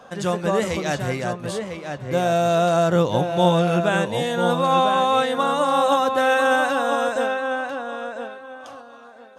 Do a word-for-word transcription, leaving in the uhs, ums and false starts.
جامعه هیئت هیئت میشه. در ام البنین وای مادر